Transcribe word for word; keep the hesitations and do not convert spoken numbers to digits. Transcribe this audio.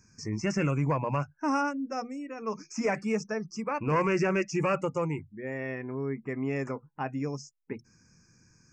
Se lo digo a mamá. Anda, míralo. Si aquí está el chivato. No me llame chivato, Tony. Bien, uy, qué miedo. Adiós, Pe.